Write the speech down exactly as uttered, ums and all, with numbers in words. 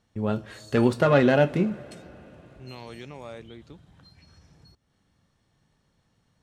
Igual. ¿Te gusta bailar a ti? No, yo no bailo, ¿y tú?